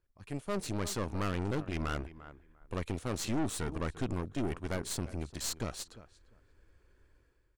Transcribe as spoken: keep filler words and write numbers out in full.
I can fancy myself marrying an ugly man, but I can fancy also that I could not do it without something of disgust.